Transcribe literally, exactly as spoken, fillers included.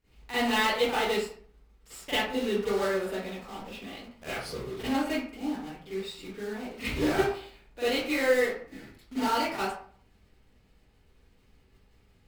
and that if I just stepped in the door, it was like an accomplishment. Absolutely. And I was like, damn, like, you're super right. Yeah. But if you're not accustomed,